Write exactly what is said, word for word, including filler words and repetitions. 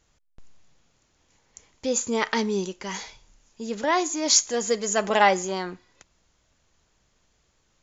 песня америка евразия что за безобразие